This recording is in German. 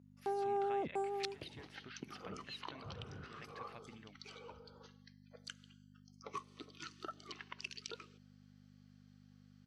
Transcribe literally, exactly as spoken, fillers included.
zum Dreieck. Vielleicht hier zwischen zwei Ästen eine direkte Verbindung.